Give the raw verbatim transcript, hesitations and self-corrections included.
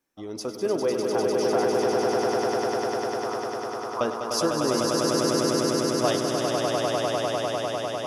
you, and so it's been a way to kind of track it. But certainly, like,